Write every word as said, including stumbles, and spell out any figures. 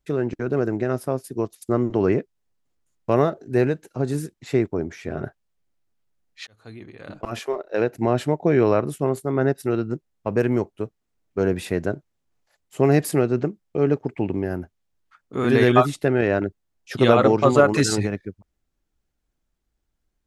yıl önce ödemedim genel sağlık sigortasından dolayı bana devlet haciz şey koymuş yani. Şaka gibi ya. Maaşıma, evet, maaşıma koyuyorlardı. Sonrasında ben hepsini ödedim. Haberim yoktu böyle bir şeyden. Sonra hepsini ödedim. Öyle kurtuldum yani. Bir de Öyle devlet ya, hiç demiyor yani. Şu kadar yarın borcum var, bunu ödemene pazartesi. gerek yok.